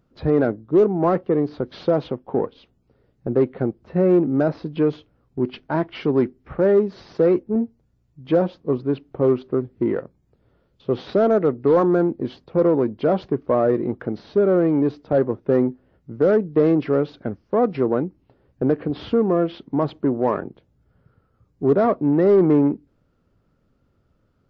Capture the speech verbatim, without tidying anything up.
contain a good marketing success, of course, and they contain messages which actually praise Satan, just as this posted here. So Senator Dorman is totally justified in considering this type of thing very dangerous and fraudulent, and the consumers must be warned. Without naming